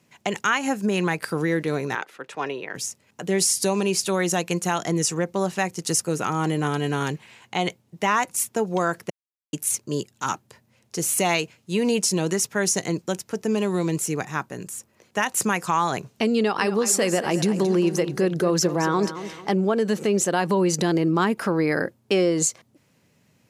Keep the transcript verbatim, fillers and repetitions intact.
And I have made my career doing that for twenty years. There's so many stories I can tell, and this ripple effect, it just goes on and on and on. And that's the work that lights me up, to say, you need to know this person, and let's put them in a room and see what happens. That's my calling. And, you know, I, you know, will, I say will say that, that I do I believe, do believe that good, good goes, goes around. around. And one of the things that I've always done in my career is